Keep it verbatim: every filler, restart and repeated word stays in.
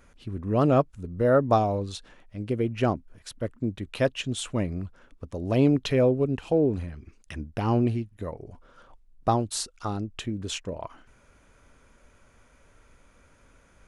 He would run up the bare boughs and give a jump, expecting to catch and swing, but the lame tail wouldn't hold him, and down he'd go, bounce onto the straw.